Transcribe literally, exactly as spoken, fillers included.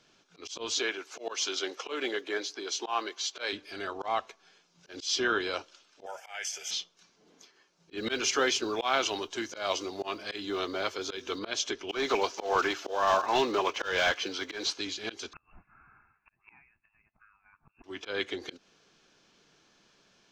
and associated forces, including against the Islamic State in Iraq and Syria, or ISIS. The administration relies on the two thousand one A U M F as a domestic legal authority for our own military actions against these entities. We take and